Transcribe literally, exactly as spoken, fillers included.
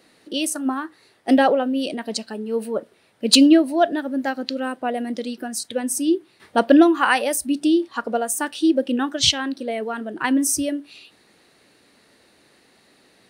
E sangma anda ulami nak kajakan new vote. Kajing new vote nak bentak ketura parliamentary constituency la penlong H I S B T hak bala sakhi bagi nongkershan kilayawan ban Aiman Siem